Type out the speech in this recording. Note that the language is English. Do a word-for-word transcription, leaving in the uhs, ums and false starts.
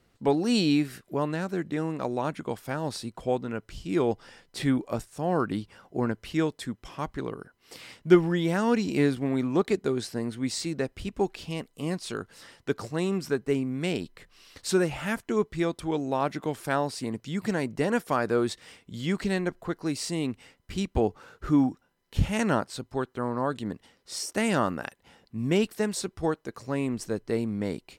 believe, well, now they're doing a logical fallacy called an appeal to authority or an appeal to popular. The reality is, when we look at those things, we see that people can't answer the claims that they make, so they have to appeal to a logical fallacy. And if you can identify those, you can end up quickly seeing people who cannot support their own argument. Stay on that. Make them support the claims that they make.